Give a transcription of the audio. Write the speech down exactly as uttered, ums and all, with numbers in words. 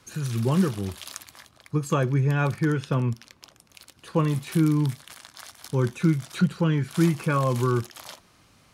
This is wonderful. Looks like we have here some twenty-two or two twenty-three caliber